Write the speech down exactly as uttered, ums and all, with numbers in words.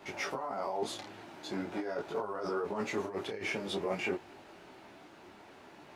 trials to get, or rather a bunch of rotations, a bunch of